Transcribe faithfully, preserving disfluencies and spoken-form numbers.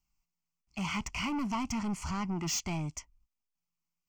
Er hat keine weiteren Fragen gestellt.